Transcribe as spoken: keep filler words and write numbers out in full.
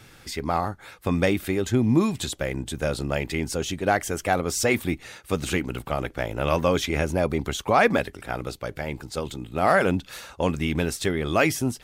Mar from Mayfield, who moved to Spain in two thousand nineteen so she could access cannabis safely for the treatment of chronic pain. And although she has now been prescribed medical cannabis by a pain consultant in Ireland under the ministerial licence,